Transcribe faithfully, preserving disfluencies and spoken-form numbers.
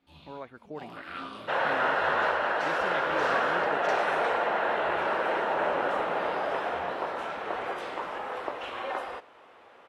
Or like recording. You know, this thing I can use like move the chat.